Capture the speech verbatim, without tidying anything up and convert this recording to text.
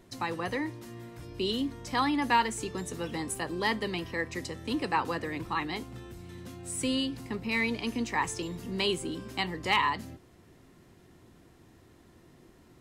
by weather. B, telling about a sequence of events that led the main character to think about weather and climate. C, comparing and contrasting Maisie and her dad.